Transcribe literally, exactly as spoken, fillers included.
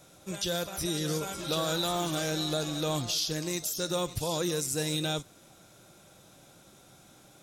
جتی رو لا اله الا الله شنید صدا پای زینب